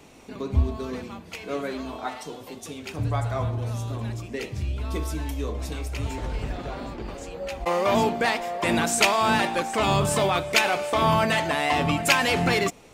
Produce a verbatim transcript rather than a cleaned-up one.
Boogie with those, you already know, October fifteenth, come rock out with us, Stone Lit, Poughkeepsie, New York, Chance Steve. Roll back, then I saw her at the club, so I got a phone at night every time they play this.